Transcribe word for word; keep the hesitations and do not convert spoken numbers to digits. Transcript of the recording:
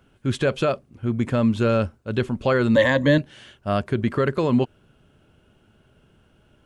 who steps up, who becomes uh, a different player than they had been, uh, could be critical. And we'll